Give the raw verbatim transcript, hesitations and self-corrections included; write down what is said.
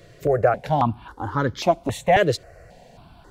ford dot com on how to check the status